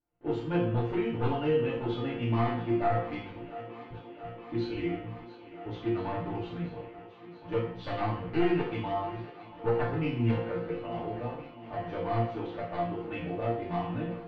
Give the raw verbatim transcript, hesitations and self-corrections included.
उसमें मुफरीद होने में उसने ईमान की ताकत की, इसलिए उसकी नमाज दुरुस्त नहीं होगी। जब सलाम बेल ईमान वो अपनी नियत करके खड़ा होगा, अब जमात से उसका ताल्लुक नहीं होगा, इमाम ने